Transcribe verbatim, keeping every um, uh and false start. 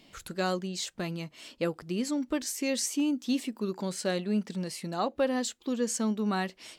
Portugal e Espanha. É o que diz um parecer científico do Conselho Internacional para a Exploração do Mar,